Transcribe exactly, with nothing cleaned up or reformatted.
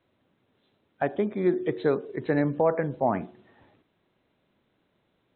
I think it's a it's an important point.